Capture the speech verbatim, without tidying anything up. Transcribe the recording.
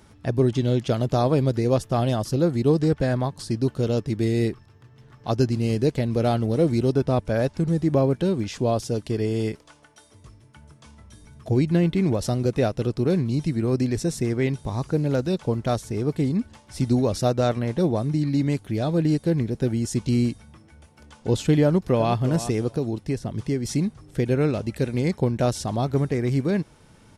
ඇබොරිජිනල් ජනතාව එම දේවස්ථානය අසල විරෝධය පෑමක් සිදු කර තිබේ. අද දිනේද කැන්බරා නුවර විරෝධතා පැවැත්වනු ඇති බවට විශ්වාස කෙරේ. කොවිඩ් නයින්ටීන් වසංගතය අතරතුර නීති විරෝධී ලෙස සේවයෙන් පහ කරන ලද කොන්ටාස් සේවකයින් සිදු අසාධාරණයට වන්දි ඉල්ලීමේ ක්‍රියාවලියක නිරත වී සිටී. ඔස්ට්‍රේලියානු ප්‍රවාහන සේවක වෘත්තීය සමිතිය විසින් ෆෙඩරල් අධිකරණයේ කොන්ටාස් සමාගමට එරෙහිව